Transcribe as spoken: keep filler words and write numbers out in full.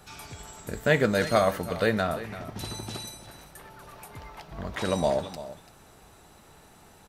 They're thinking they're powerful, but they not. I'm gonna kill them all.